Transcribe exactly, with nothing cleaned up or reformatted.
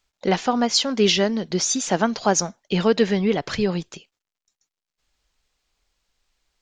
La formation des jeunes de six à vingt-trois ans est redevenue la priorité.